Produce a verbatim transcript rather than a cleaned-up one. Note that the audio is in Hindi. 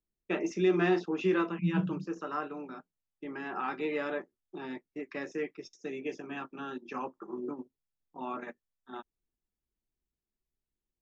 इसलिए मैं सोच ही रहा था कि यार तुमसे सलाह लूंगा कि मैं आगे यार अ, कि कैसे किस तरीके से मैं अपना जॉब ढूंढूं और अ,